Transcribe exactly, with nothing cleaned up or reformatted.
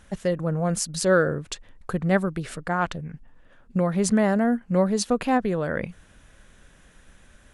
method, when once observed, could never be forgotten, nor his manner, nor his vocabulary.